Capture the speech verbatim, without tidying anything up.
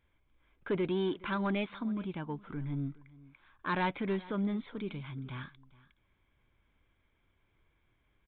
그들이 방언의 선물이라고 부르는 알아들을 수 없는 소리를 한다.